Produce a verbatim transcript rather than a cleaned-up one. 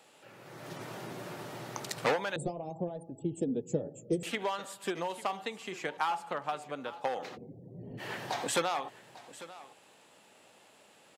A woman is not authorized to teach in the church. If she wants to know something, she should ask her husband at home. So now, so now.